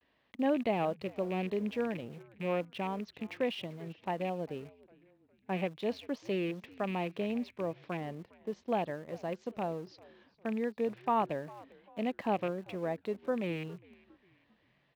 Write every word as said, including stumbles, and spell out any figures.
No doubt of the London journey, nor of John's contrition and fidelity. I have just received from my Gainsborough friend this letter, as I suppose, from your good father, in a cover directed for me,